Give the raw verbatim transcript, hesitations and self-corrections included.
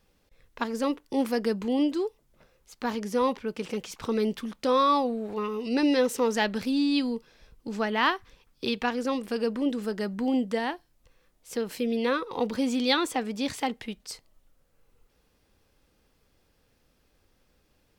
Par exemple, um vagabundo, c'est par exemple quelqu'un qui se promène tout le temps, ou un, même un sans-abri, ou, ou voilà. Et par exemple, vagabundo ou vagabunda, c'est au féminin. En brésilien, ça veut dire sale pute.